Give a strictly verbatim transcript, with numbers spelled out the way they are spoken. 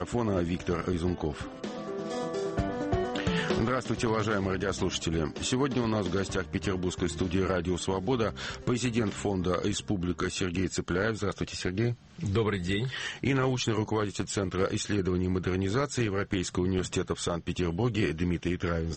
Виктор Изунков. Здравствуйте, уважаемые радиослушатели. Сегодня у нас в гостях в петербургской студии «Радио Свобода» президент фонда «Республика» Сергей Цепляев. Здравствуйте, Сергей. Добрый день. И научный руководитель Центра исследований и модернизации Европейского университета в Санкт-Петербурге Дмитрий Травин.